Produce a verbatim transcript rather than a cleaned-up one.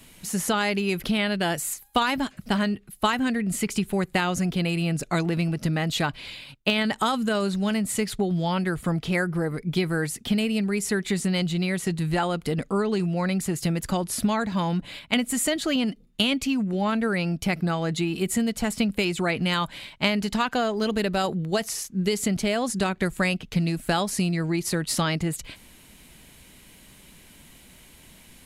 Society of Canada, five hundred sixty-four thousand Canadians are living with dementia. And of those, one in six will wander from caregivers. Canadian researchers and engineers have developed an early warning system. It's called Smart Home, and it's essentially an anti-wandering technology. It's in the testing phase right now. And to talk a little bit about what this entails, Doctor Frank Knuffel, Senior Research Scientist